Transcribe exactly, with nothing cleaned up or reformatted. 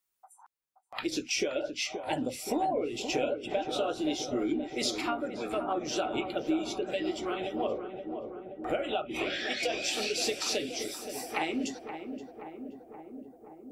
It's a church, and the floor of this church, about the size of this room, is covered with a mosaic of the Eastern Mediterranean world. Very lovely thing. It dates from the sixth century. And, and, and